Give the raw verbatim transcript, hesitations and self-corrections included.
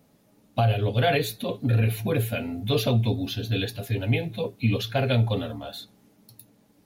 Para lograr esto, refuerzan dos autobuses del estacionamiento y los cargan con armas.